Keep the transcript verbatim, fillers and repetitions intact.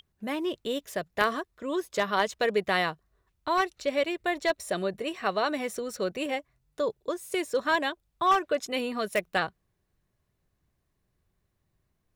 मैंने एक सप्ताह क्रूज़ जहाज पर बिताया और चेहरे पर जब समुद्री हवा महसूस होती है तो उससे सुहाना और कुछ नहीं हो सकता।